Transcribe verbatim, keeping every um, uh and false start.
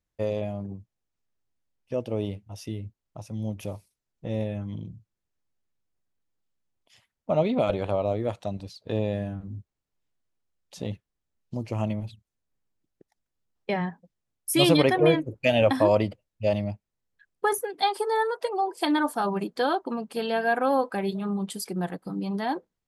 Em, ¿qué otro vi? Así, hace mucho. Em, bueno, vi varios, la verdad, vi bastantes. Em, sí, muchos animes. Ya. No Sí, sé yo por ahí, ¿cuál es también. tu género Ajá. favorito de anime? Pues en en general no tengo un género favorito, como que le agarro cariño a muchos que me recomiendan.